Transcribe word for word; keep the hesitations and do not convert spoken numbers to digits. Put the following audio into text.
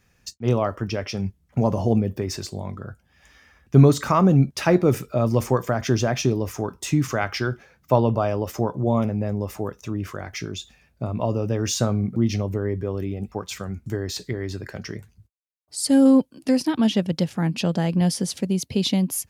malar projection, while the whole midface is longer. The most common type of uh, Lefort fracture is actually a Lefort two fracture, followed by a Lefort one and then Lefort three fractures, um, although there's some regional variability in reports from various areas of the country. So there's not much of a differential diagnosis for these patients.